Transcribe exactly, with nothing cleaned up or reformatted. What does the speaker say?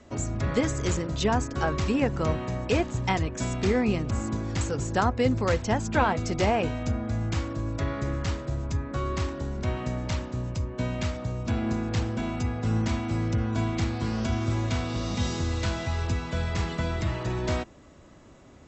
This isn't just a vehicle, it's an experience. So stop in for a test drive today.